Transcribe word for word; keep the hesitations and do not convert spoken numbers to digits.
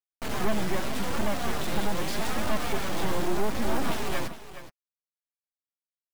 running the active kinetic dynamic system. That's what uh, we're working on.